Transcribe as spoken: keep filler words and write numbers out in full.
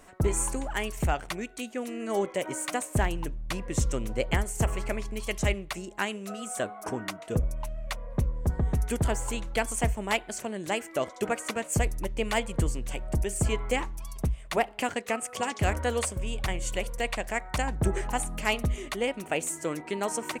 Bist du einfach müde, Junge, oder ist das eine Bibelstunde? Ernsthaft, ich kann mich nicht entscheiden wie ein mieser Kunde. Du treibst die ganze Zeit vom ereignisvollen Live, doch du backst überzeugt mit dem Aldi-Dosenteig. Du bist hier der Wackere, ganz klar, charakterlos wie ein schlechter Charakter. Du hast kein Leben, weißt du, und genauso viel